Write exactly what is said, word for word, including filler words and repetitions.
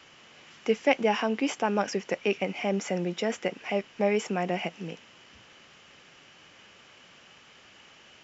they fed their hungry stomachs with the egg and Ham Sandwiches that Mary's mother had made